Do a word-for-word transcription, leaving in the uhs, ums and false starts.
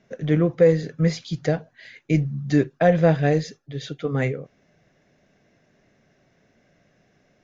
de López Mezquita et de Álvarez de Sotomayor.